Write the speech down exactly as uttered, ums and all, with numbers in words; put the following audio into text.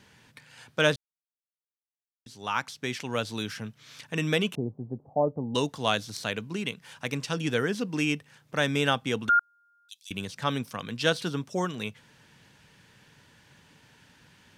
But as lack spatial resolution, and in many cases it's hard to localize the site of bleeding. I can tell you there is a bleed, but I may not be able to tell where the bleeding is coming from. And just as importantly,